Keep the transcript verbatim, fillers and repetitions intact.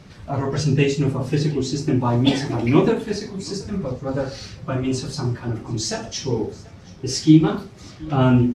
a representation of a physical system by means of another physical system, but rather by means of some kind of conceptual schema. And